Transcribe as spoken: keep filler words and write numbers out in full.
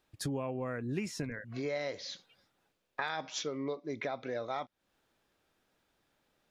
to our listener. Yes, absolutely, Gabriel.